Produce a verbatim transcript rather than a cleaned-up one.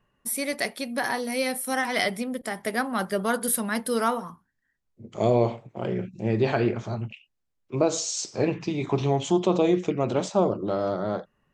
سيرة اكيد بقى اللي هي الفرع القديم بتاع التجمع ده برضو سمعته روعة. اه ايوه، هي دي حقيقة فعلا. بس انتي كنت مبسوطة طيب في المدرسة ولا